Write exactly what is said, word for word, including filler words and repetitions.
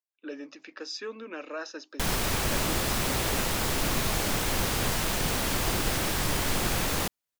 La identificación de una raza específica